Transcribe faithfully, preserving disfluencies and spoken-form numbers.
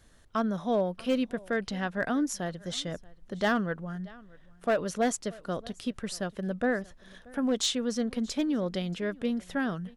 On the whole, Katy preferred to have her own side of the ship, the downward one, for it was less difficult to keep herself in the berth, from which she was in continual danger of being thrown.